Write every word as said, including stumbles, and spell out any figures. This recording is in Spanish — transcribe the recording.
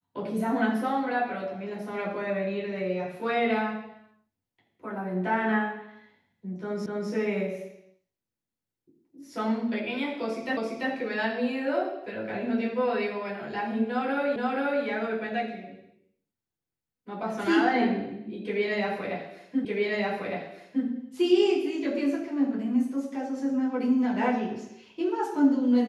O quizás una sombra, pero también la sombra puede venir de afuera, por la ventana. Entonces, son pequeñas cositas, cositas que me dan miedo, pero que al mismo tiempo digo, bueno, las ignoro, ignoro y hago de cuenta que no pasó sí, nada y, y que viene de afuera, que viene de afuera. Sí, sí, yo pienso que mejor en estos casos es mejor ignorarlos. Y más cuando uno es